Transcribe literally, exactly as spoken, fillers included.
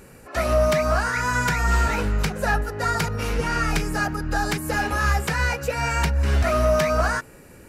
Ой, запутала меня и запуталась сама. Зачем? Ой.